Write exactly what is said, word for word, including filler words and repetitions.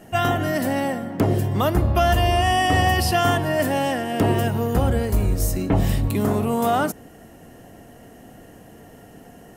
है मन परेशान है हो रही सी क्यों रुआ